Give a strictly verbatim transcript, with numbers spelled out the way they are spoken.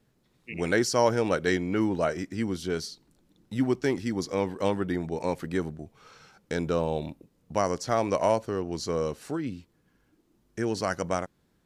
when they saw him, like they knew, like he, he was just, you would think he was un unredeemable, unforgivable. And um, by the time the author was uh, free, it was like about